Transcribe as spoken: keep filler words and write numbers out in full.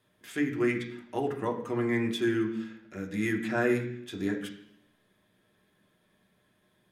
Feed wheat, old crop coming into uh, the U K, to the ex